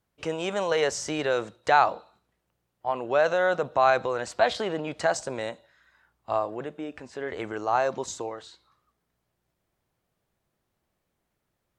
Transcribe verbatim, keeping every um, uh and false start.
It can even lay a seed of doubt on whether the Bible, and especially the New Testament, uh, would it be considered a reliable source